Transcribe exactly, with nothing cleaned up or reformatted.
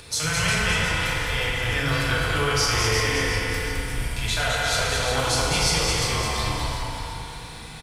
Solamente eh, pidiendo a nuestros clubes eh, que ya, ya tenemos buenos servicios.